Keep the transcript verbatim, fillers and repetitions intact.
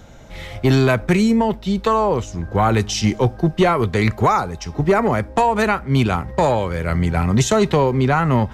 Il primo titolo sul quale ci occupiamo, del quale ci occupiamo, è Povera Milano. Povera Milano. Di solito Milano